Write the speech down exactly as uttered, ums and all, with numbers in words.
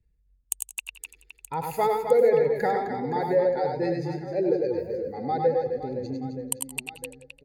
Afã kpe ɖe ɖeka mama ɖe ade dzi ele eve mama ɖe etɔ̃ dzi.